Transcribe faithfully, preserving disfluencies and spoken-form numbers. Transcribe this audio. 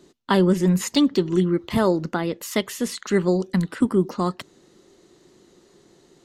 I was instinctively repelled by its sexist drivel and cuckoo clock